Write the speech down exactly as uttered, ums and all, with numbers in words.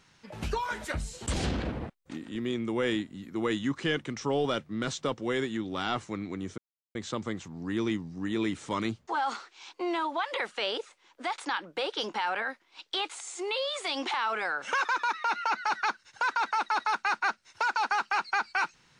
Gorgeous! You mean the way the way you can't control that messed up way that you laugh when, when you th think something's really, really funny? Well, no wonder, Faith. That's not baking powder. It's sneezing powder.